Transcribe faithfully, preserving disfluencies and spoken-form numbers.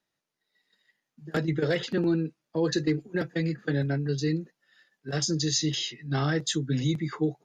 Da die Berechnungen außerdem unabhängig voneinander sind, lassen sie sich nahezu beliebig hoch